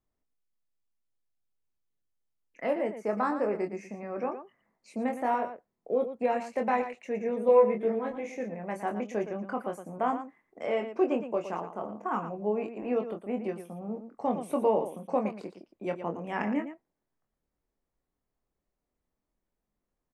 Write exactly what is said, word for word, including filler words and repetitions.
Evet, ya, ben de öyle düşünüyorum. Şimdi mesela o yaşta belki çocuğu zor bir duruma düşürmüyor. Mesela bir çocuğun kafasından, eee, puding boşaltalım, tamam mı? Bu YouTube videosunun konusu bu olsun, komiklik yapalım yani.